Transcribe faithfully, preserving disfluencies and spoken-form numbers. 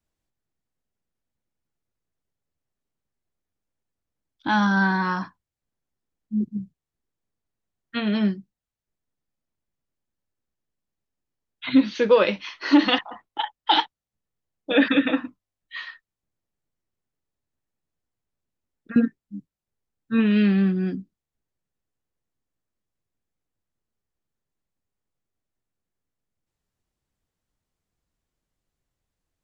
ああ、うん、うんうん。すごい。うんうんうんうんうん。